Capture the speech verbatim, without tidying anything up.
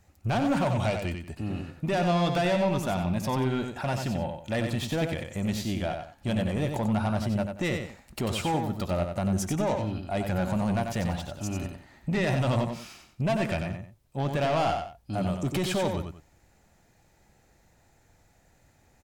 なんだお前と言って、うん、であのダイヤモンドさんもねそういう話もライブ中にしてるわけよ。 エムシー がよねんめでこんな話になって今日勝負とかだったんですけど、うん、相方がこんな風になっちゃいましたっつって、うん、であのなぜかね大寺はあの受け勝負